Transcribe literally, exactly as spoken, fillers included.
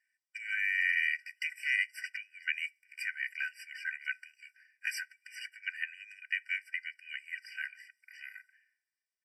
Og øh, det, det kan jeg ikke forstå, at man ikke kan være glad for, selvom man bor. Altså, hvorfor skal man have noget mod det, bare fordi man bor i Hirtshals? Altså,